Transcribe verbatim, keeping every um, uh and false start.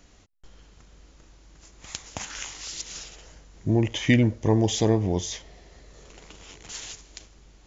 мультфильм про мусоровоз